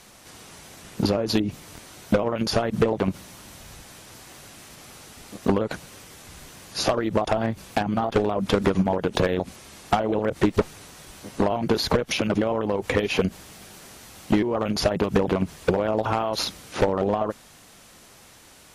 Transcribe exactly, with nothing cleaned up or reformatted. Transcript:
Zizi. Door inside building. Look. Sorry, but I am not allowed to give more detail. I will repeat. Long description of your location. You are inside a building. Well house for a large.